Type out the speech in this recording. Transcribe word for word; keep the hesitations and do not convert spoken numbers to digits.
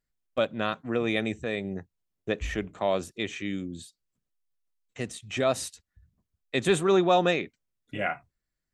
but not really anything that should cause issues. It's just, it's just really well made. Yeah.